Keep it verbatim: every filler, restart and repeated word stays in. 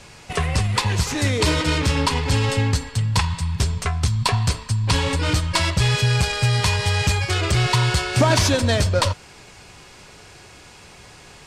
Shit. Fashionable.